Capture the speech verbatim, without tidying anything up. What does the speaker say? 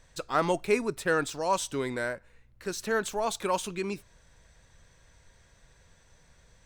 I'm okay with Terrence Ross doing that, because Terrence Ross could also give me